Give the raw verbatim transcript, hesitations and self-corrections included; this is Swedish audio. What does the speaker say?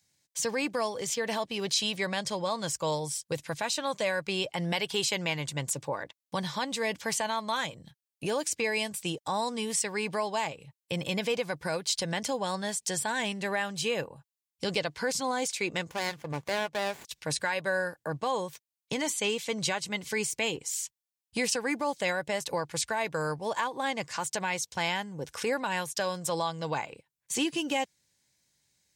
Cerebral is here to help you achieve your mental wellness goals with professional therapy and medication management support. one hundred percent online. You'll experience the all-new Cerebral Way, an innovative approach to mental wellness designed around you. You'll get a personalized treatment plan from a therapist, prescriber, or both in a safe and judgment-free space. Your Cerebral therapist or prescriber will outline a customized plan with clear milestones along the way, so you can get